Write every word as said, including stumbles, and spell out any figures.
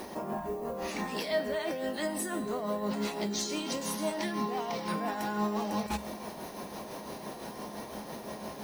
Yeah, they're invincible, and she just in the background.